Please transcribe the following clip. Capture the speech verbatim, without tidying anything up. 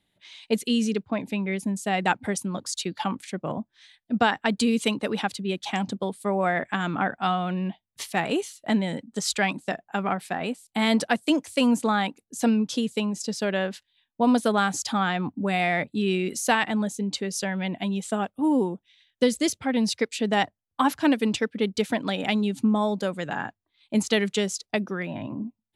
It's easy to point fingers and say that person looks too comfortable. But I do think that we have to be accountable for um, our own faith and the, the strength of our faith. And I think things like some key things to sort of, when was the last time where you sat and listened to a sermon and you thought, ooh, there's this part in scripture that I've kind of interpreted differently, and you've mulled over that instead of just agreeing.